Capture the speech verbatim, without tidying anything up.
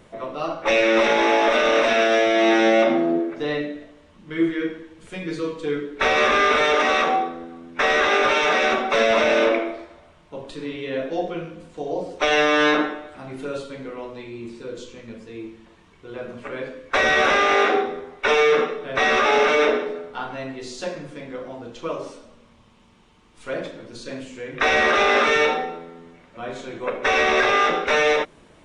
Got that? Then move your fingers up to up to the uh, open fourth, and your first finger on the third string of the eleventh fret, and then your second finger on the twelfth fret of the same string. Right, so you've got